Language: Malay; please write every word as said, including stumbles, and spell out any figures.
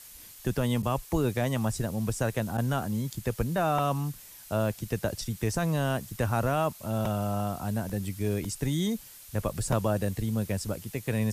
Tuan-tuan yang bapa kan, yang masih nak membesarkan anak ni, kita pendam, uh, kita tak cerita sangat. Kita harap uh, anak dan juga isteri dapat bersabar dan terimakan, sebab kita kena